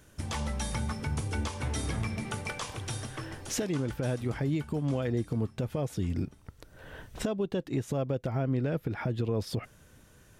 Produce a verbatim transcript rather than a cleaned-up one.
سليم الفهد يحييكم وإليكم التفاصيل. ثبتت إصابة عاملة في الحجر الصحي